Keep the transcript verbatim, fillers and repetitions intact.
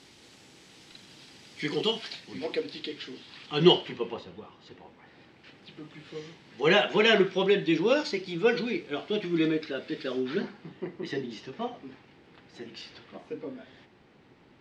Tu es content? Il manque un petit quelque chose. Ah non, tu peux pas savoir, c'est pas vrai. Un petit peu plus fort. Voilà, voilà le problème des joueurs, c'est qu'ils veulent jouer. Alors toi, tu voulais mettre peut-être la rouge là, mais ça n'existe pas. Ça n'existe pas. C'est pas mal.